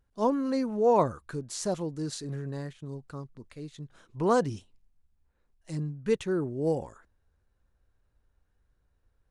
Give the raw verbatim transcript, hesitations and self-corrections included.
Only war could settle this international complication, bloody and bitter war.